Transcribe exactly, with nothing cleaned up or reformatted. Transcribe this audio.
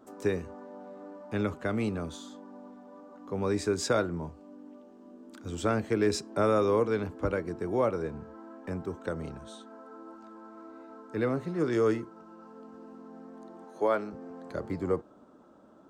en los caminos, como dice el Salmo. A sus ángeles ha dado órdenes para que te guarden en tus caminos. El Evangelio de hoy, Juan capítulo